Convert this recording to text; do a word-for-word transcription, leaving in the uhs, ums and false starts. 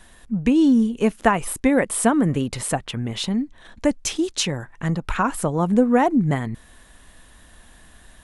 Be, if thy spirit summon thee to such a mission, the teacher and apostle of the red men.